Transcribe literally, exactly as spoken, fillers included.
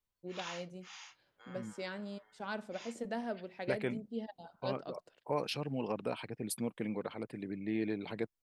وده عادي. إمم. بس يعني مش عارفة، باحس دهب والحاجات لكن دي فيها آه، حاجات أكتر. آه، شرم والغردقة حاجات الsnorkeling والرحلات اللي بالليل، الحاجات